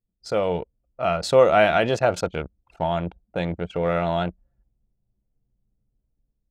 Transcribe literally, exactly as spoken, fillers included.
So, uh, Sword, I, I just have such a fond thing for Sword Art Online.